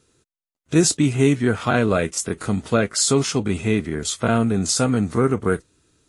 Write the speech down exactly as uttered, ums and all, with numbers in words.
This behavior highlights the complex social behaviors found in some invertebrate